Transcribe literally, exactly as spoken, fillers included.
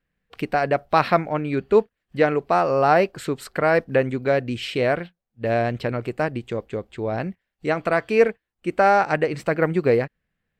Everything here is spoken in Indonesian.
kita ada Paham on YouTube. Jangan lupa like, subscribe, dan juga di-share. Dan channel kita di Cuap Cuap Cuan. Yang terakhir, kita ada Instagram juga ya.